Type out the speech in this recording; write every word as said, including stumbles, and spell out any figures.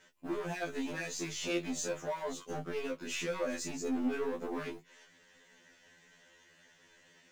We will have the United States Champion Seth Rollins opening up the show as he's in the middle of the ring.